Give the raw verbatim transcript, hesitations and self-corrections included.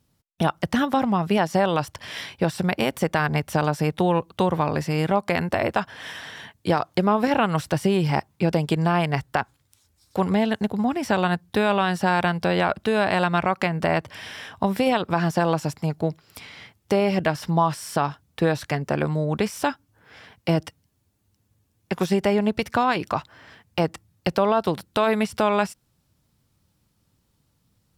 Ja tähän varmaan vielä sellaista, jossa me etsitään niitä sellaisia turvallisia rakenteita. Ja, ja mä oon verrannut sitä siihen jotenkin näin, että kun meillä niin kuin moni sellainen työlainsäädäntö ja työelämän rakenteet on vielä vähän sellaisesta niin kuin tehdasmassa työskentelymoodissa, että kun siitä ei ole niin pitkä aika, että, että ollaan tultu toimistolle,